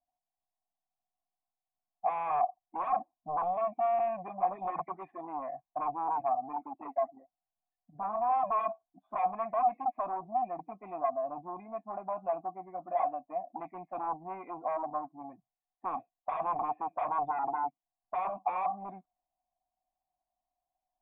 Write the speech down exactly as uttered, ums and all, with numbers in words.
अ, यार बल्ले की जो मैंने लड़कियों की सुनी है, रजोरी हाँ, बिल्कुल सही कहा आपने। दोनों बहुत प्रोमिनेंट है लेकिन सरोजनी लड़कियों के लिए ज़्यादा है। रजोरी में थोड़े बहुत लड़कों के भी कपड़े आ जाते हैं, लेकिन Sarojini is all about women. सिर्फ सारे ड्रेसेस, सारे ज्वेलरी, और आप मेरी